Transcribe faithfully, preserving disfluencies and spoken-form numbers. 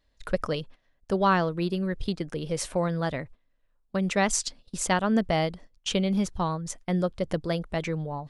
quickly, the while reading repeatedly his foreign letter. When dressed, he sat on the bed, chin in his palms, and looked at the blank bedroom wall.